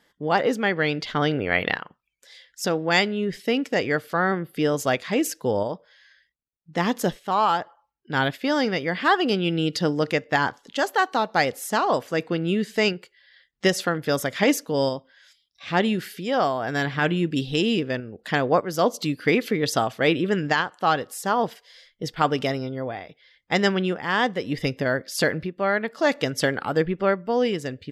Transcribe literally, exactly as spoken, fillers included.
What is my brain telling me right now? So when you think that your firm feels like high school, that's a thought, not a feeling that you're having. And you need to look at that, just that thought by itself. Like when you think this firm feels like high school, how do you feel? And then how do you behave? And kind of what results do you create for yourself, right? Even that thought itself is probably getting in your way. And then when you add that you think there are certain people are in a clique and certain other people are bullies and people